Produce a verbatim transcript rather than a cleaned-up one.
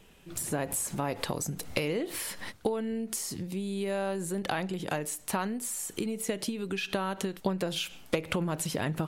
Seit zweitausendelf und wir sind eigentlich als Tanzinitiative gestartet und das Spektrum hat sich einfach